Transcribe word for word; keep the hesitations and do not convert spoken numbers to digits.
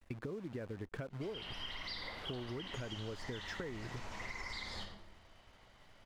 They go together to cut wood, for wood cutting was their trade.